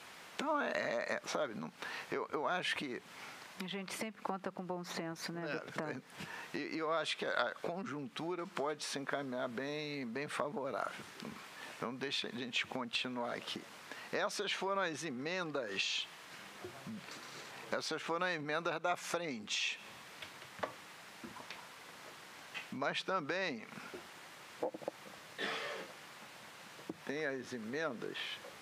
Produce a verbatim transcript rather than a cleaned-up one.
Então, é, é, sabe, não, eu, eu acho que... A gente sempre conta com bom senso, né, é, deputado? E eu acho que a conjuntura pode se encaminhar bem, bem favorável. Então, deixa a gente continuar aqui. Essas foram as emendas, essas foram as emendas da frente. Mas também tem as emendas